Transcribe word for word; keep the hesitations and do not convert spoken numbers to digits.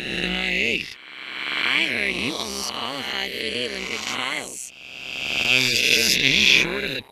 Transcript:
Hey, I heard you almost qualified for the Olympic trials. I was just short of the